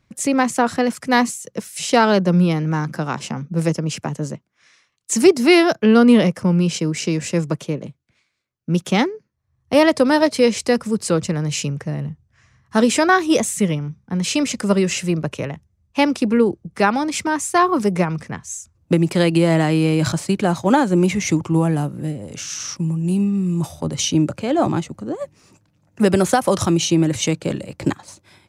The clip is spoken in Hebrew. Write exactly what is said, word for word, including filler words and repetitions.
חצי מאסר חלף קנס, אפשר לדמיין מה קרה שם, בבית המשפט הזה. צבי דביר לא נראה כמו מישהו שיושב בכלא. מי כן? איילת אומרת שיש שתי קבוצות של אנשים כאלה. הראשונה היא אסירים, אנשים שכבר יושבים בכלא. הם קיבלו גם עונש מאסר וגם קנס. במקרה הגיע אליי יחסית לאחרונה, זה מישהו שהוטלו עליו שמונים חודשים בכלא או משהו כזה, ובנוסף עוד חמישים אלף שקל קנס.